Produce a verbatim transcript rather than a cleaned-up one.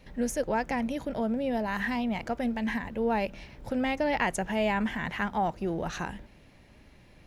รู้สึกว่าการที่คุณโอ๊ตไม่มีเวลาให้เนี่ยก็เป็นปัญหาด้วยคุณแม่ก็เลยอาจจะพยายามหาทางออกอยู่อะค่ะ